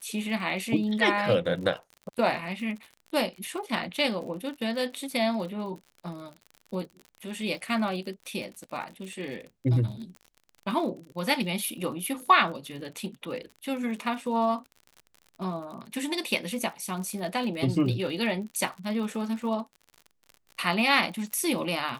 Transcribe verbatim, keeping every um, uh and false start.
其实还是应该可能的。对，还是对。说起来这个，我就觉得之前我就嗯、呃，我就是也看到一个帖子吧，就是嗯、呃，然后我在里面有一句话，我觉得挺对的，就是他说，嗯、呃，就是那个帖子是讲相亲的，但里面有一个人讲，他就说，他说谈恋爱就是自由恋爱